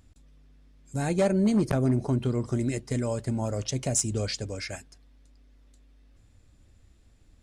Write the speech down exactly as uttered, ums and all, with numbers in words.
و اگر نمیتوانیم کنترل کنیم اطلاعات ما را چه کسی داشته باشد؟